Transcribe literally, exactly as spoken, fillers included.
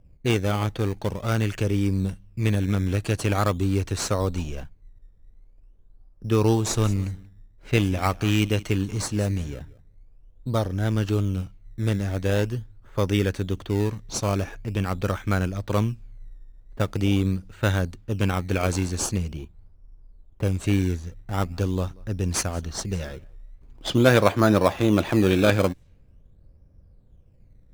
إذاعة القرآن الكريم من المملكة العربية السعودية. دروس في العقيدة الإسلامية. برنامج من إعداد فضيلة الدكتور صالح بن عبد الرحمن الأطرم، تقديم فهد بن عبد العزيز السنيدي، تنفيذ عبد الله بن سعد السبيعي. بسم الله الرحمن الرحيم. الحمد لله رب